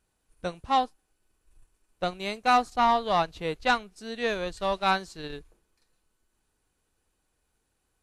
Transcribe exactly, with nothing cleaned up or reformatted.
等泡等年糕稍软且酱汁略为收干时，